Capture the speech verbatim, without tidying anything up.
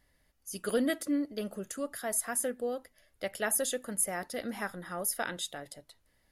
Sie gründeten den Kulturkreis Hasselburg, der klassische Konzerte im Herrenhaus veranstaltet.